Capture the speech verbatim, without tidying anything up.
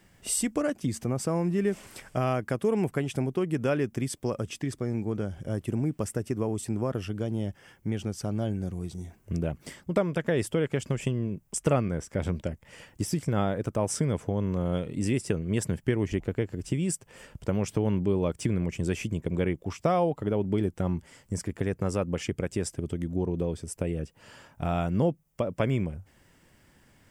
сепаратиста, на самом деле, которому в конечном итоге дали четыре с половиной года тюрьмы по статье двести восемьдесят два «Разжигание межнациональной розни». Да. Ну, там такая история, конечно, очень странная, скажем так. Действительно, этот Алсынов, он известен местным, в первую очередь, как эко-активист, потому что он был активным очень защитником горы Куштау, когда вот были там несколько лет назад большие протесты, в итоге гору удалось отстоять. Но помимо